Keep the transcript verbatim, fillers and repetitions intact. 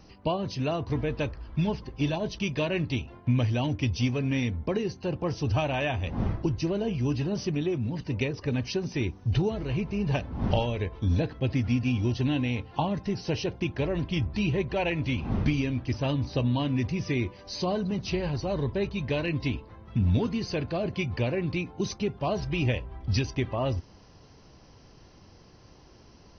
पाँच लाख रुपए तक मुफ्त इलाज की गारंटी। महिलाओं के जीवन में बड़े स्तर पर सुधार आया है। उज्ज्वला योजना से मिले मुफ्त गैस कनेक्शन से धुआं रहित ईंधन और लखपति दीदी योजना ने आर्थिक सशक्तिकरण की दी है गारंटी। पीएम किसान सम्मान निधि से साल में छह हजार रुपए की गारंटी। मोदी सरकार की गारंटी उसके पास भी है जिसके पास